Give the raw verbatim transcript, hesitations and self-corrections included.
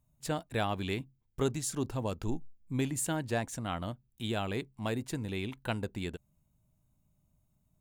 ച്ച രാവിലെ പ്രതിശ്രുതവധു മെലിസ ജാക്സണാണ് ഇയാളെ മരിച്ച നിലയിൽ കണ്ടെത്തിയത്.